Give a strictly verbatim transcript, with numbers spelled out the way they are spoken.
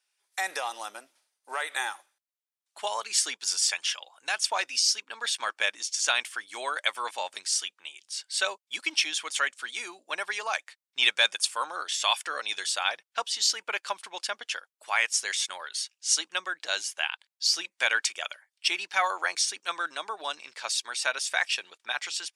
and Don Lemon right now. Quality sleep is essential, and that's why the Sleep Number Smart Bed is designed for your ever-evolving sleep needs. So you can choose what's right for you whenever you like. Need a bed that's firmer or softer on either side? Helps you sleep at a comfortable temperature. Quiets their snores. Sleep Number does that. Sleep better together. J D Power ranks Sleep Number number one in customer satisfaction with mattresses